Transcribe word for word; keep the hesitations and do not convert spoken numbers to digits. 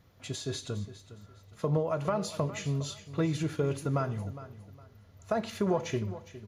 system. For more advanced functions, please refer to the manual. Thank you for watching.